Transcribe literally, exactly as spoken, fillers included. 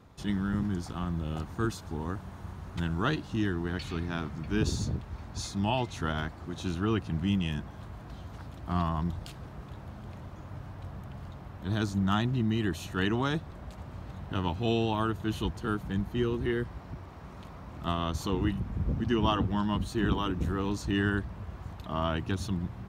room is on the first floor, and then right here we actually have this small track, which is really convenient. Um, it has ninety meter straightaway. We have a whole artificial turf infield here, uh, so we we do a lot of warm-ups here, a lot of drills here. Uh, get some